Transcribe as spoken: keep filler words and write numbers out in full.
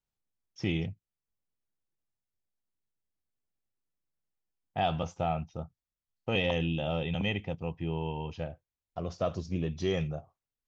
Sì, è abbastanza. Poi è il- in America è proprio, cioè, ha lo status di leggenda.